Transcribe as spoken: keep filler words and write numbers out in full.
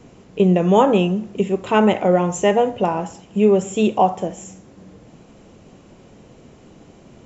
In the morning, if you come at around seven plus, you will see otters.